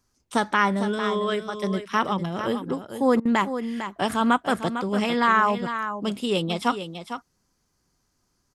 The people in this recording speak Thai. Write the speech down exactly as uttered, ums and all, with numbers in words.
สไตล์นั้นเลยพอจะนึกภาพออกไหมว่าเอ้ยลูกคุณแบบเอ้ยเขามาเปิดประตูให้เราแบบบางทีอย่างเงี้ยชอบ